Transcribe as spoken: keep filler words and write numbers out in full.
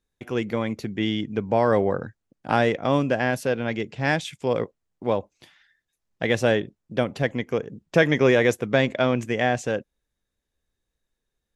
likely going to be the borrower. I own the asset and I get cash flow. Well, I guess I don't technically, technically, I guess the bank owns the asset.